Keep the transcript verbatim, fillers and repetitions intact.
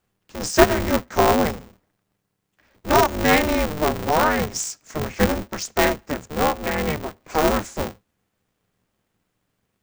Consider your calling. Not many were wise from a human perspective. Not many were powerful.